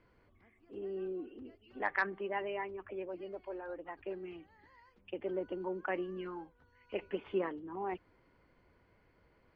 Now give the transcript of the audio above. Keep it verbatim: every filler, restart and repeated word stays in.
y la cantidad de años que llevo yendo, pues la verdad que me que te, le tengo un cariño especial, ¿no?